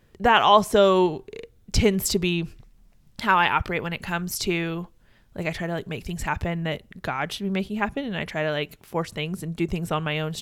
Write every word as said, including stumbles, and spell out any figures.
that also tends to be how I operate when it comes to, like, I try to like make things happen that God should be making happen. And I try to like force things and do things on my own